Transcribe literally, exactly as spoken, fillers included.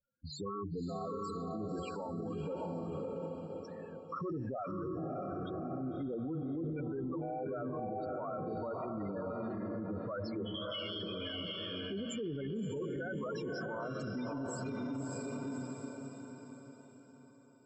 Serve the knowledge is a strong word, but could have gotten it. You know, wouldn't, wouldn't have been all that unjustifiable, but in the end, the price was the interesting is I think both guys were actually trying to be